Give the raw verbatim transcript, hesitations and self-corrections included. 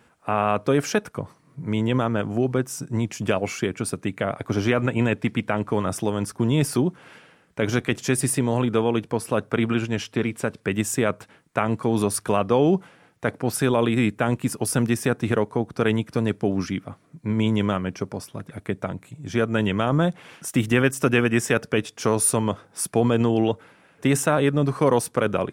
A to je všetko. My nemáme vôbec nič ďalšie, čo sa týka, akože žiadne iné typy tankov na Slovensku nie sú. Takže keď Česi si mohli dovoliť poslať približne štyridsať päťdesiat tankov zo skladov, tak posielali tanky z osemdesiatych rokov, ktoré nikto nepoužíva. My nemáme čo poslať. Aké tanky? Žiadne nemáme. Z tých deväťstodeväťdesiatpäť, čo som spomenul, tie sa jednoducho rozpredali.